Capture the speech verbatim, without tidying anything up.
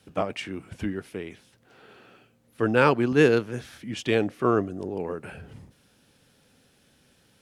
about you through your faith. For now we live if you stand firm in the Lord.